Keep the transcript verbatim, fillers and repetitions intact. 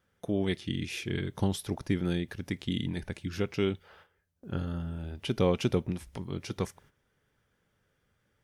jakiejś konstruktywnej krytyki i innych takich rzeczy. Czy to, czy to, czy to w